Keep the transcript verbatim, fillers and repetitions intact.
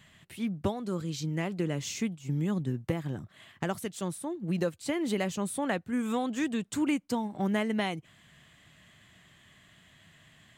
puis bande originale de la chute du mur de Berlin. Alors cette chanson, Wind of Change, est la chanson la plus vendue de tous les temps en Allemagne.